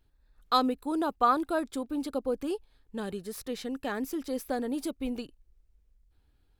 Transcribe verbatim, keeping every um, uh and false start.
ఆమెకు నా pan card చూపించకపోతే నా రిజిస్ట్రేషన్ క్యాన్సిల్ చేస్తానని చెప్పింది.